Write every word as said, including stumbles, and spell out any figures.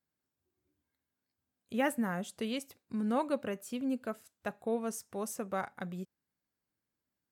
Я знаю, что есть много противников такого способа объяснения.